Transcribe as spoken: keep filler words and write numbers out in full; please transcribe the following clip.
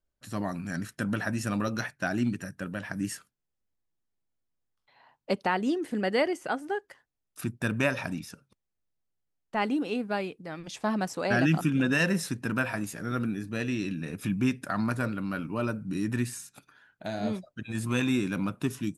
طبعا يعني في التربيه الحديثه انا مرجح التعليم بتاع التربيه الحديثه. التعليم في المدارس قصدك؟ في التربيه الحديثه. تعليم ايه بقى ده؟ مش فاهمة سؤالك تعليم في اصلا. المدارس في التربيه الحديثه، يعني انا بالنسبه لي ال- في البيت عامه لما الولد بيدرس، آه، امم. بالنسبه لي لما الطفل